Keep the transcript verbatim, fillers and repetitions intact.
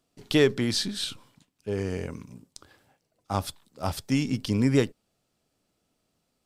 Και επίσης ε, αυ, αυτή η κοινή διακίνηση